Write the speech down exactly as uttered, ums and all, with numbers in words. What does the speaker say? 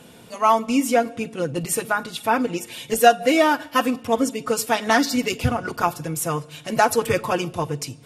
around these young people, the disadvantaged families, is that they are having problems because financially they cannot look after themselves. And that's what we're calling poverty.